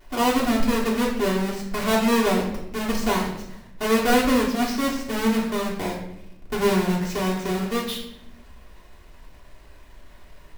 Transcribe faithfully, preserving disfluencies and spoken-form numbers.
Rather than take a good feelings, I have no right, and besides, I regard them as useless and even harmful. If you understand language,